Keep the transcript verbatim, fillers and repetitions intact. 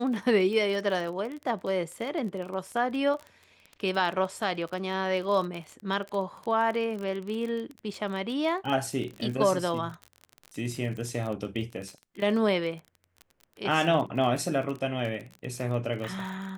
una de ida y otra de vuelta, puede ser, entre Rosario, que va Rosario, Cañada de Gómez, Marcos Juárez, Belleville, Villa María Ah, sí, y entonces sí. Córdoba. Sí, sí, entonces autopistas. La nueve, Ah, esa. no, no, esa es la ruta nueve. Esa es otra cosa. Ah,